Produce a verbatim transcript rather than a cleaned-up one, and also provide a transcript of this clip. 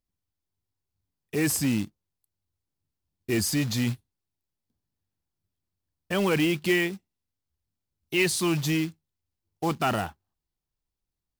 esi esi ji. Enwere ike ịsụ ji ụtara